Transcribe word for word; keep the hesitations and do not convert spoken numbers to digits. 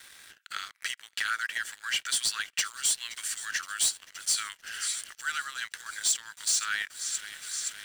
uh, people gathered here for worship. This was like Jerusalem before Jerusalem. And so a really, really important historical site.